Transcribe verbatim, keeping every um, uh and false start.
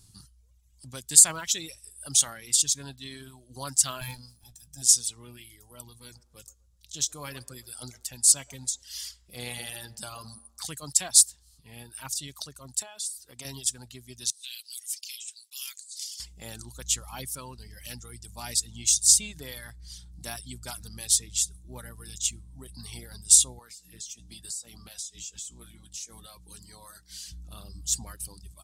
but this time, actually, I'm sorry, it's just going to do one time. This is really irrelevant, but just go ahead and put it under ten seconds and um, click on test. And after you click on test, again, it's going to give you this notification box and look at your iPhone or your Android device, and you should see there that you've gotten a message. Whatever that you've written here in the source, it should be the same message as what it would show up on your um, smartphone device.